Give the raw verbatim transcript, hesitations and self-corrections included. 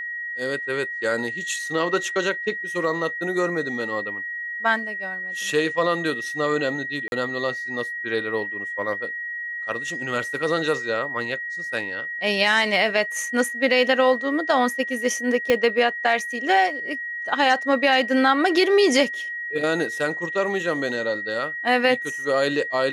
Evet, evet, yani hiç sınavda çıkacak tek bir soru anlattığını görmedim ben o adamın. Ben de görmedim. Şey falan diyordu, sınav önemli değil, önemli olan sizin nasıl bireyler olduğunuz falan filan. Kardeşim üniversite kazanacağız ya, manyak mısın sen ya? E yani evet, nasıl bireyler olduğumu da on sekiz yaşındaki edebiyat dersiyle e, hayatıma bir aydınlanma girmeyecek. Yani sen kurtarmayacaksın beni herhalde ya. İyi kötü Evet. bir aile aile